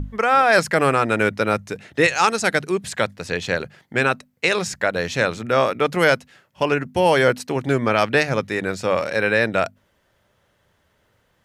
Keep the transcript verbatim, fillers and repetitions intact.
bra älska någon annan, utan att det är en annan sak att uppskatta sig själv, men att älska dig själv, så då, då tror jag att håller du på och gör ett stort nummer av det hela tiden, så är det det enda